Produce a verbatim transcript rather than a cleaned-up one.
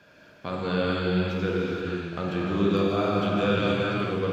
Pan wtedy Andrzej Duda, Andrzej Dera,